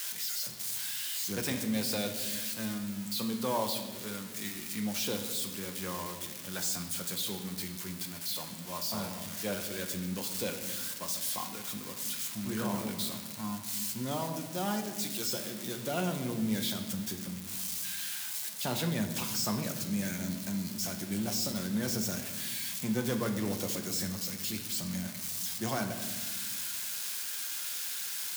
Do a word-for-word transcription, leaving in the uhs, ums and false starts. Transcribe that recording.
Jag tänkte mer så här, um, som idag så, uh, i, i morse så blev jag ledsen för att jag såg någonting på internet som var så här, ja. Jag refererade till min dotter. Bara så fan, det kunde vara hon och jag liksom. Ja. Ja, det där det tycker jag så här, där har jag nog mer känt en typ en, kanske mer en tacksamhet, mer än, än så här att jag blir ledsen över. Men jag säger så här, inte att jag bara gråter för att jag ser något så här klipp som är, vi har en